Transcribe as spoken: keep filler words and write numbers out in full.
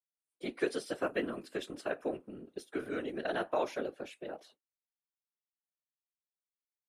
Die kürzeste Verbindung zwischen zwei Punkten ist gewöhnlich mit einer Baustelle versperrt.